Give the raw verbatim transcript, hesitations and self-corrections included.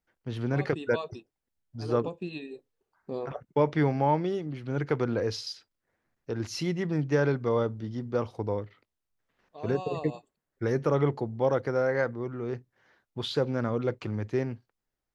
مش بنركب بابي الا. بابي. انا بالظبط. بابي. اه. بابي ومامي مش بنركب الا اس. السي دي بنديها للبواب بيجيب بيها الخضار. فلقيت راجل اه. لقيت راجل كبارة كده راجع بيقول له ايه، بص يا ابني انا اقول لك كلمتين،